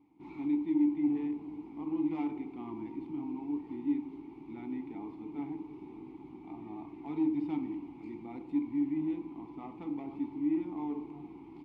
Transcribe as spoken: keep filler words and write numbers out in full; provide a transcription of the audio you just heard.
connectivity है और रोजगार के काम है, इसमें हम लोगों को तेजी लाने की आवश्यकता है और इस दिशा में अभी बातचीत भी हुई है और सार्थक बातचीत हुई है और